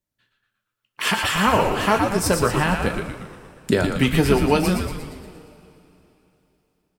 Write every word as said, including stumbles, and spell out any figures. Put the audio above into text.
How? How did this ever happen? Yeah. Because it wasn't